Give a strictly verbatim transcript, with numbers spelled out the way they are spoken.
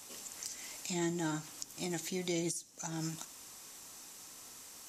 And uh, in a few days, um,